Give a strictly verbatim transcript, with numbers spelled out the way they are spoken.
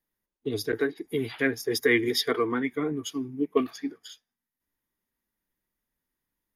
Los detalles iniciales de esta iglesia románica no son muy conocidos.